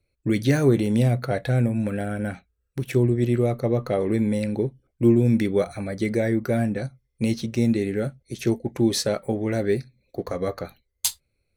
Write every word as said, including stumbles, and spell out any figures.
lwe gyawera emyaka ataano mu munaana bukya olubiri lwa Kabaka olw'Emmengo lulumbibwa amagye ga Uganda n'ekigendererwa eky'okutuusa obulabe ku Kabaka.